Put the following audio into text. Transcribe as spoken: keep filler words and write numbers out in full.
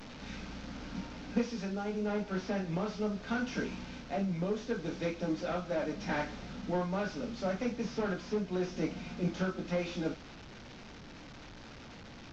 This is a ninety-nine percent Muslim country, and most of the victims of that attack were Muslims. So I think this sort of simplistic interpretation of